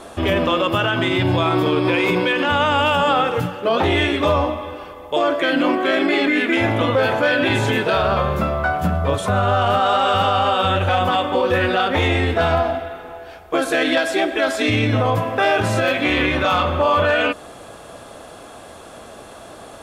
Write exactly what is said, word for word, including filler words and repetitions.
Que todo para mí fue angustia y penar. Lo digo porque nunca en mi vivir tuve felicidad. Gozar jamás pude en la vida, pues ella siempre ha sido perseguida por él.